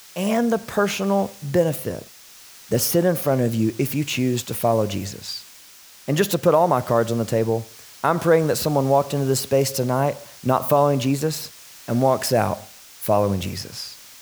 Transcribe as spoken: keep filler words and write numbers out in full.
and the personal benefit that sit in front of you if you choose to follow Jesus. And just to put all my cards on the table, I'm praying that someone walked into this space tonight not following Jesus and walks out following Jesus.